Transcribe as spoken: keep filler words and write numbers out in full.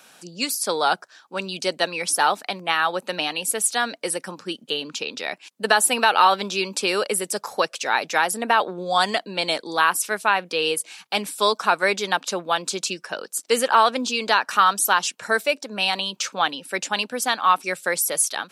used to look when you did them yourself, and now with the Mani system is a complete game changer. The best thing about Olive and June too is it's a quick dry. Dries in about one minute, lasts for five days, and full coverage in up to one to two coats. Visit olive and june dot com slash perfect mani twenty for twenty percent off your first system.